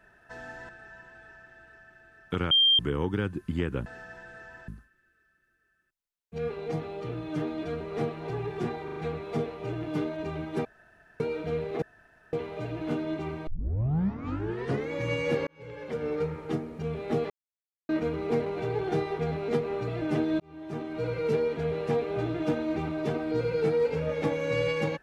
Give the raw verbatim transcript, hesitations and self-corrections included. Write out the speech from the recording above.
Radio Beograd jedan.